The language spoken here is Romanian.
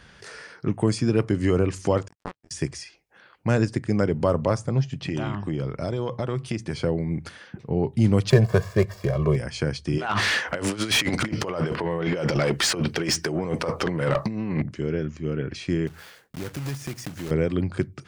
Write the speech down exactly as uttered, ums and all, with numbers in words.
Îl consideră pe Viorel foarte sexy. Mai ales de când are barba asta, nu știu ce da. e cu el. Are o, are o chestie așa, un, o inocență sexy a lui, așa, știi? Da. Ai văzut și în clipul ăla de pe Mămăliga, de la episodul trei sute unu, toată lumea era, mmm, Viorel, Viorel. Și e, e atât de sexy Viorel încât